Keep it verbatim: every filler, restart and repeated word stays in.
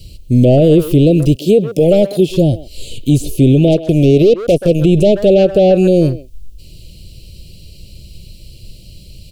मैं ये फिल्म दिखिए बड़ा खुश हाँ। इस फिल्म च मेरे पसंदीदा कलाकार ने।